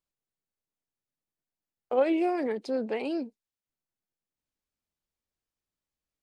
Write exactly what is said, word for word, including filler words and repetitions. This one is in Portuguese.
Oi, Júnior, tudo bem?